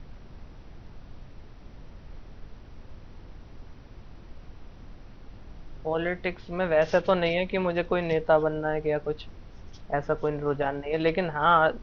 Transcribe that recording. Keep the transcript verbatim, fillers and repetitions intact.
politics में वैसे तो नहीं है कि मुझे कोई नेता बनना है या कुछ, ऐसा कोई रुझान नहीं है, लेकिन हाँ